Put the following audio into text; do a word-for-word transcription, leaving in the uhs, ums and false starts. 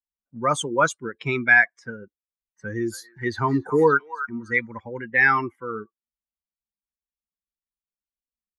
Russell Westbrook came back to to his his home court and was able to hold it down for